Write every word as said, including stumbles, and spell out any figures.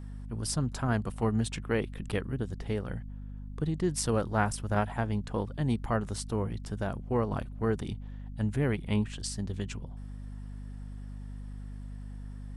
It was some time before Mister Grey could get rid of the tailor, but he did so at last without having told any part of the story to that warlike, worthy, and very anxious individual.